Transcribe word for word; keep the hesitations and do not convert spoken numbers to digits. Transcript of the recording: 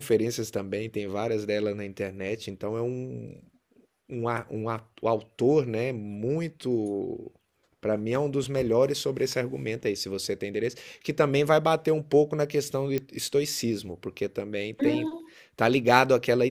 conferências também, tem várias delas na internet, então é um, um, a- um a- um autor, né, muito, para mim é um dos melhores sobre esse argumento aí, se você tem interesse, que também vai bater um pouco na questão do estoicismo, porque também tem, Uhum. tá ligado àquela